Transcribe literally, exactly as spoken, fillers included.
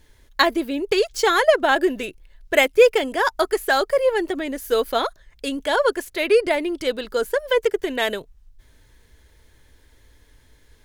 అది వింటే చాలా బాగుంది! ప్రత్యేకంగా ఒక సౌకర్యవంతమైన సోఫా, ఇంకా ఒక స్టడీ డైనింగ్ టేబుల్ కోసం వెతుకుతున్నాను.